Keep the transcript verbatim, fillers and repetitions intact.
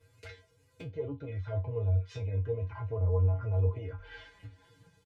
Y quiero utilizar como la siguiente metáfora o analogía.